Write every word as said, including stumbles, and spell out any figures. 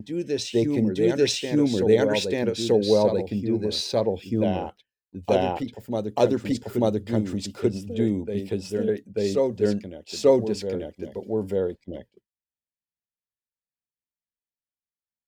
do this they humor. Can do they this humor. So they understand well. it so well. They can do this subtle humor that, that other people from other countries, other people from other countries couldn't do because they're, they're, they, so disconnected. So but disconnected, but we're very connected.